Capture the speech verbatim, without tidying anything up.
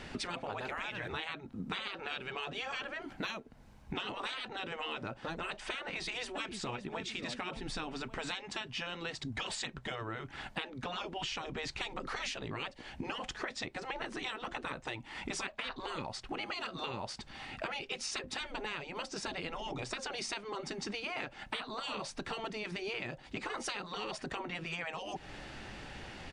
Looked him up on Wikipedia and they hadn't, they hadn't heard of him either. You heard of him? No. No, well, they hadn't heard of him either. No. And I'd found his, his website in which he describes himself as a presenter, journalist, gossip guru, and global showbiz king. But crucially, right, not critic. Because, I mean, that's, you know, look at that thing. It's like, at last. What do you mean, at last? I mean, it's September now. You must have said it in August. That's only seven months into the year. At last, the comedy of the year. You can't say at last the comedy of the year in August.